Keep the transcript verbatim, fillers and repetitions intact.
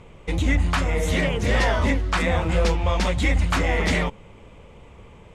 Get down, get down, get down, little mama, get down.